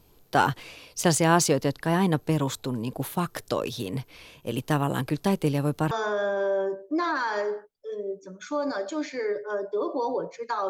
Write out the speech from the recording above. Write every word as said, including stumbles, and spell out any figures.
sellaisia asioita, jotka ei aina perustu niin kuin faktoihin. Eli tavallaan kyllä taiteilija voi par...